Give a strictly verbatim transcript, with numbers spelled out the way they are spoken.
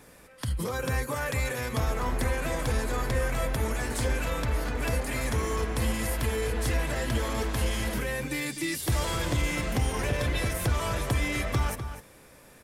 Vorrei guarire ma non credo, vedo nero pure il cielo, vetri rotti, specie negli occhi, prenditi sogni, pure i miei soldi, basta.